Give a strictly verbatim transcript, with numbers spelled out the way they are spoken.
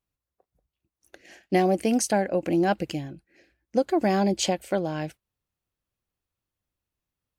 Now, when things start opening up again, look around and check for live